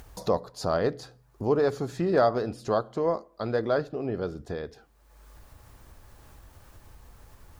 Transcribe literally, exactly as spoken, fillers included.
Postdoc-Zeit wurde er für vier Jahre Instructor an der gleichen Universität.